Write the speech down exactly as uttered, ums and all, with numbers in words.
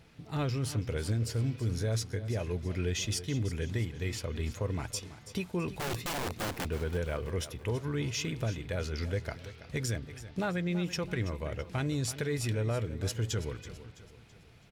A ajuns în prezent să împânzească dialogurile și schimburile de idei sau de informații. Ticul confirmă punctul de vedere al rostitorului și îi validează judecata. Exemplu: n-a venit nicio primăvară, ani în străzile la rând, despre ce vorbim?